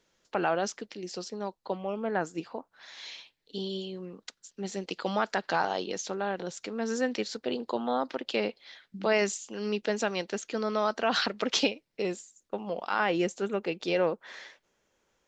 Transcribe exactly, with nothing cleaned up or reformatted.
palabras que utilizó, sino cómo me las dijo. Y me sentí como atacada y eso la verdad es que me hace sentir súper incómoda porque pues mi pensamiento es que uno no va a trabajar porque es como, ay, esto es lo que quiero.